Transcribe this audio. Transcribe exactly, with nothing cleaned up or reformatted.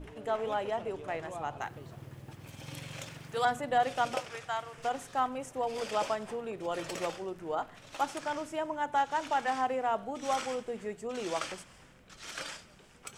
hingga wilayah di Ukraina Selatan. Dilansir dari kantor berita Reuters, Kamis dua puluh delapan Juli dua ribu dua puluh dua, pasukan Rusia mengatakan pada hari Rabu dua puluh tujuh Juli waktu